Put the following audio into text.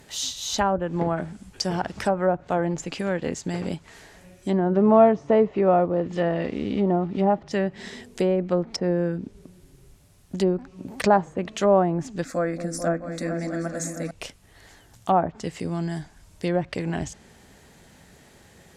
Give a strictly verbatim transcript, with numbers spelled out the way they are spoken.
shouted more to ha- cover up our insecurities, maybe. You know, the more safe you are with, uh, you know, you have to be able to do classic drawings before you can start to do minimalistic art if you want to be recognized.